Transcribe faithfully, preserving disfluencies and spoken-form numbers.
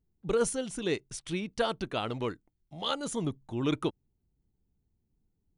ബ്രസൽസിലെ street art കാണുമ്പോൾ മനസ്സൊന്ന് കുളിർക്കും.